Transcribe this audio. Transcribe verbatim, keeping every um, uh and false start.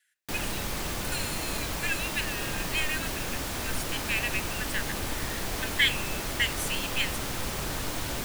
คือไม่รู้ว่าเป็นเรียกได้ว่าเป็นแบบตัวสติกเกอร์ได้ไหมคือมันจะแบบมันแต่งแต่งสีเปลี่ยน